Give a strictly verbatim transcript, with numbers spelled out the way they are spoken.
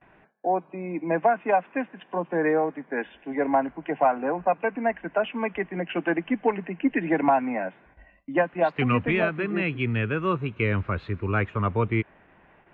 ότι με βάση αυτές τις προτεραιότητες του γερμανικού κεφαλαίου θα πρέπει να εξετάσουμε και την εξωτερική πολιτική της Γερμανίας. Γιατί στην οποία δεν έγινε, δεν δόθηκε έμφαση, τουλάχιστον από ό,τι